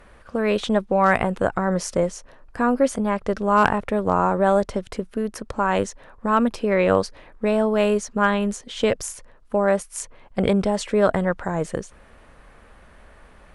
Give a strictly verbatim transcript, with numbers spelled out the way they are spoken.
declaration of war and the armistice, Congress enacted law after law relative to food supplies, raw materials, railways, mines, ships, forests, and industrial enterprises.